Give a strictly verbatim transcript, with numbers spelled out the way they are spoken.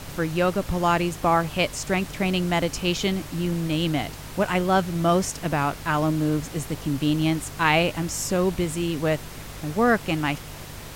For yoga, Pilates, barre, HIIT, strength training, meditation, you name it. What I love most about Alo Moves is the convenience. I am so busy with my work and my